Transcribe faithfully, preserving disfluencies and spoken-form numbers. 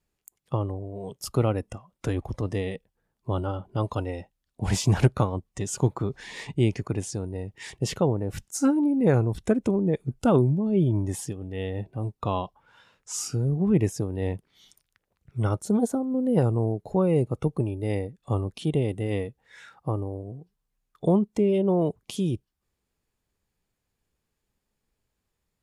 あの、作られたということで、まあな、なんかね、オリジナル感あってすごくいい曲ですよね。でしかもね、普通にね、あの、二人ともね、歌うまいんですよね。なんか、すごいですよね。夏目さんのね、あの、声が特にね、あの、綺麗で、あの、音程のキー